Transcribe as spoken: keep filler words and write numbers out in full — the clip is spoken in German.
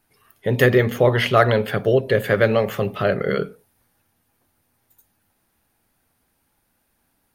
Hinter dem vorgeschlagenen Verbot der Verwendung von Palmöl.